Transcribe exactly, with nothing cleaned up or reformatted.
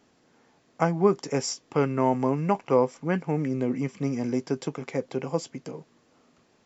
I worked as per normal knocked off went home in the evening and later took a cab to the hospital